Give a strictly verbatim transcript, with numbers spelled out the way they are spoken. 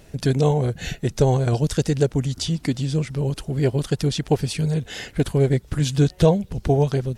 Maintenant, euh, étant euh, retraité de la politique, disons, je me retrouvais retraité aussi professionnel, je me trouvais avec plus de temps pour pouvoir